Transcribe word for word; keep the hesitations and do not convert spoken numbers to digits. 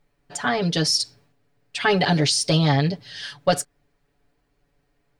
time just trying to understand what's